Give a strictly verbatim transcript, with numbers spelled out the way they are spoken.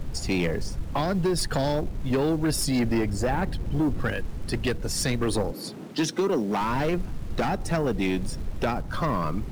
Tears. On this call, you'll receive the exact blueprint to get the same results. Just go to live dot teledudes dot com